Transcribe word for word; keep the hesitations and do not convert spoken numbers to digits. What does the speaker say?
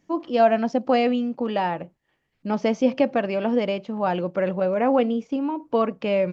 Facebook y ahora no se puede vincular. No sé si es que perdió los derechos o algo, pero el juego era buenísimo porque